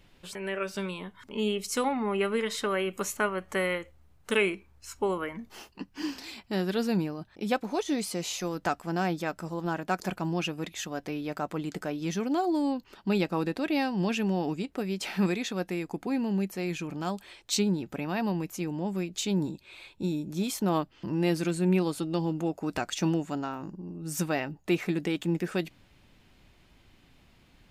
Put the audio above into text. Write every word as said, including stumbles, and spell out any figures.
не розумію. І в цьому я вирішила їй поставити три з половиною. Зрозуміло. Я погоджуюся, що так, вона як головна редакторка може вирішувати, яка політика її журналу. Ми, як аудиторія, можемо у відповідь вирішувати, купуємо ми цей журнал чи ні, приймаємо ми ці умови чи ні. І дійсно незрозуміло з одного боку, так, чому вона зве тих людей, які не підходять